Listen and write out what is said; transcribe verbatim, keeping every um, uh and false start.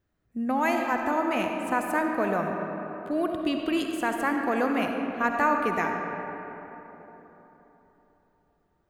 ᱱᱚᱭ ᱦᱟᱛᱟᱣ ᱢᱮ ᱥᱟᱥᱟᱝ ᱠᱚᱞᱚᱢ, ᱯᱩᱸᱰ ᱯᱤᱯᱬᱤᱡ ᱥᱟᱥᱟᱝ ᱠᱚᱞᱚᱢᱮ ᱦᱟᱛᱟᱣ ᱠᱮᱫᱟ᱾